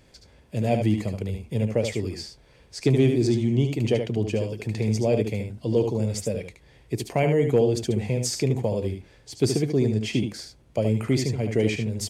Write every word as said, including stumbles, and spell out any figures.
An AbbVie company, in a press release. Skinviv is a unique injectable gel that contains lidocaine, a local anesthetic. Its primary goal is to enhance skin quality, specifically in the cheeks, by increasing hydration and